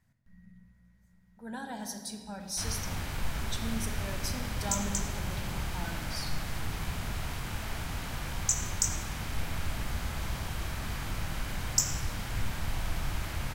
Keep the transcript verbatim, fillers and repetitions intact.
Granada has a two-party system, which means that there are two dominant political parties.